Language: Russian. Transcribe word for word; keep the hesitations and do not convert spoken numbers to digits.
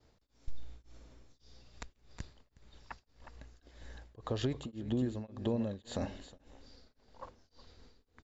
покажите еду из макдональдса